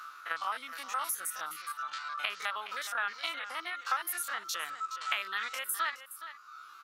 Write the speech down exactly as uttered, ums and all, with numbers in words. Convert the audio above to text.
The volume control system. A double wishbone independent front suspension. A limited slip.